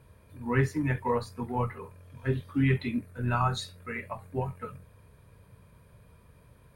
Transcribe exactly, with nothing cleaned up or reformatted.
Racing across the water while creating a large spray of water.